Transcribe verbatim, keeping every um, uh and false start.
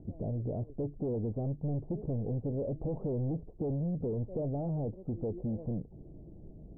ist einige Aspekte der gesamten Entwicklung unserer Epoche im Licht der Liebe und der Wahrheit zu vertiefen.